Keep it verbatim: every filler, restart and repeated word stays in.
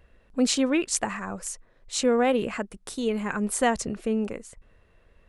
When she reached the house, she already had the key in her uncertain fingers.